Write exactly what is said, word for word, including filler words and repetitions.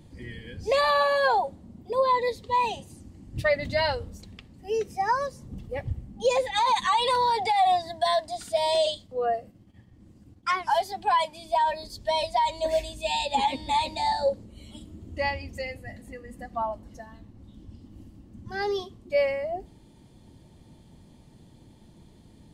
is... No! No outer space. Trader Joe's. Trader Joe's? Yep. Yes, I, I know what Dad is about to say. What? I'm, I'm surprised he's outer space. I knew what he said. I, I know. Daddy says that silly stuff all the time. Mommy. Yeah?